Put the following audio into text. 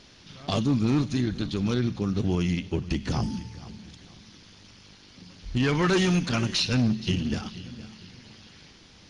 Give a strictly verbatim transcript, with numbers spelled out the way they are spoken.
അത് നീർത്തിയിട്ട് ചുമരിൽ കൊണ്ടുപോയി ഒട്ടിക്കാം. എവിടെയും കണക്ഷൻ ഇല്ല.